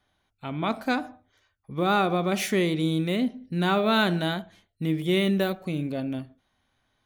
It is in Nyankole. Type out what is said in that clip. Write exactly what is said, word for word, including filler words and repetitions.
Amaka baaba bashwereine n'abaana nibyenda kwingana.